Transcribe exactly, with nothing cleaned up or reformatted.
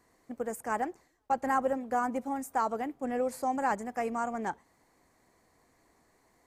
പുരസ്കാരം പത്തനാപുരം ഗാന്ധിഭവൻ സ്ഥാപകൻ പുനലൂർ സോമരാജന് കൈമാറുമെന്ന്